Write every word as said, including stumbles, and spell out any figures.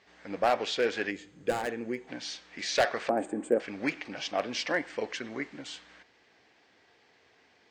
And the Bible says that He died in weakness. He sacrificed Himself in weakness, not in strength, folks, in weakness.